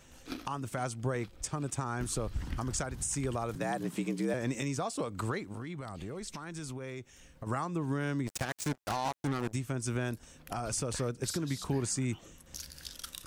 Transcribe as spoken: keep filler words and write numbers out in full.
on the fast break ton of times, so I'm excited to see a lot of that, and if he can do that. And, and he's also a great rebounder. He always finds his way around the rim. He attacks it often on the defensive end, uh, so so it's going to be cool to see